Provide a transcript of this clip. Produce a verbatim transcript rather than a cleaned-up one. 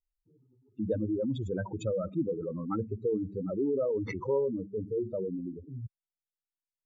Y ya no digamos si se la ha escuchado aquí, porque lo normal es que esté en Extremadura, o en Gijón, o esté en Ceuta, o en Melilla.